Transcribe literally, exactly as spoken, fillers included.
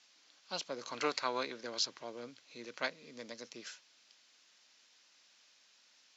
Asked by the control tower if there was a problem, he replied in the negative.